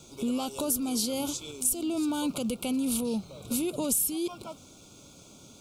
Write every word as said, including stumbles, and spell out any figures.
La cause majeure, c'est le manque de caniveaux. Vu aussi